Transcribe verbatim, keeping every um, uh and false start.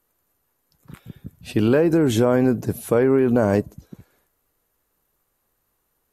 He later joined the Fiery Knights.